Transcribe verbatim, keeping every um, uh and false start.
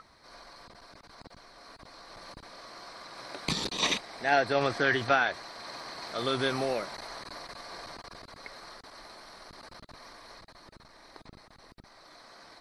Now it's almost thirty-five. A little bit more.